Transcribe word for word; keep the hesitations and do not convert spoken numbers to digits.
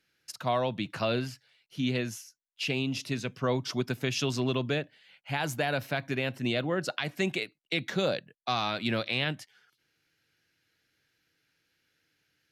Carl, because he has changed his approach with officials a little bit. Has that affected Anthony Edwards? I think it it could. Uh, you know, Ant